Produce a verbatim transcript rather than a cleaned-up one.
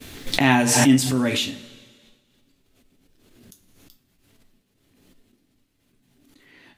as inspiration.